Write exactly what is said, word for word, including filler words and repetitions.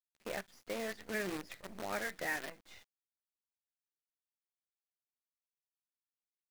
the upstairs rooms from water damage.